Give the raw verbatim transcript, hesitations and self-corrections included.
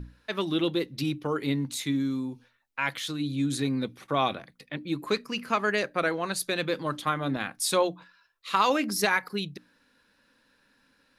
dive a little bit deeper into actually using the product. And you quickly covered it, but I want to spend a bit more time on that. So how exactly